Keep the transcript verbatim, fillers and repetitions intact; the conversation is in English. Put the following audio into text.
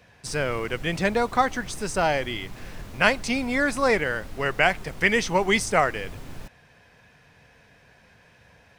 Episode of Nintendo Cartridge Society. nineteen years later, we're back to finish what we started.